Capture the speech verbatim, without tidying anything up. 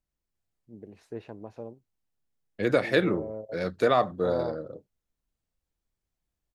بلاي ستيشن مثلا. ايه ده حلو. و آه، بتلعب اه آه،